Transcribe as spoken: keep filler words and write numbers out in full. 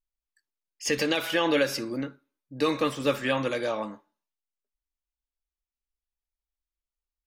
C'est un affluent de la Séoune, donc un sous-affluent de la Garonne.